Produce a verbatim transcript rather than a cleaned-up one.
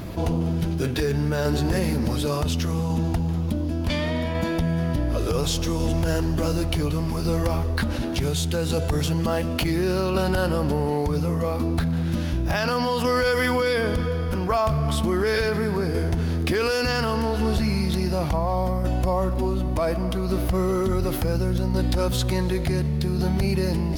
The dead man's name was Ostro. Ostro's man brother killed him with a rock, just as a person might kill an animal with a rock. Animals were everywhere and rocks were everywhere. Killing animals was easy, the hard part was biting through the fur, the feathers and the tough skin to get to the meat inside.